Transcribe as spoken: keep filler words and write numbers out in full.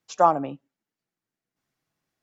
astronomy.